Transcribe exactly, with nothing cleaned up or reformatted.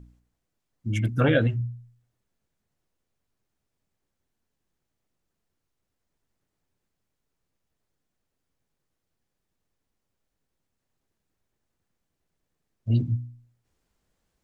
مش بالطريقه دي.